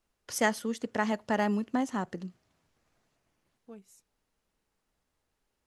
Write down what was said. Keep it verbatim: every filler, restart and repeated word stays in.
se assusta e para recuperar é muito mais rápido. Pois.